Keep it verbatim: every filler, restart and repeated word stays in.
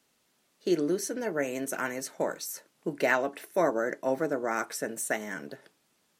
He loosened the reins on his horse, who galloped forward over the rocks and sand.